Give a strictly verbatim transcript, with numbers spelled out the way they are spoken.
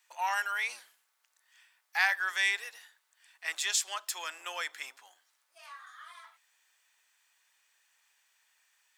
ornery, aggravated, and just want to annoy people.